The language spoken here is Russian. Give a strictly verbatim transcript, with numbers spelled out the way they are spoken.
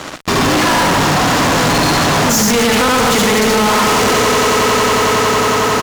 Сбер, как у тебя дела?